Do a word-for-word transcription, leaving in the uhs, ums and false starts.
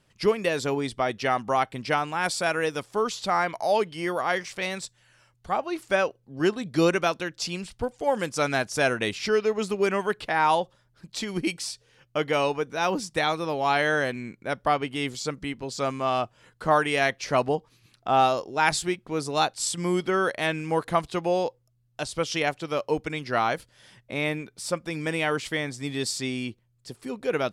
Joined as always by John Brock. And John, last Saturday, the first time all year Irish fans probably felt really good about their team's performance on that Saturday. Sure, there was the win over Cal two weeks ago, but that was down to the wire, and that probably gave some people some uh, cardiac trouble. Uh, last week was a lot smoother and more comfortable, especially after the opening drive, and something many Irish fans needed to see to feel good about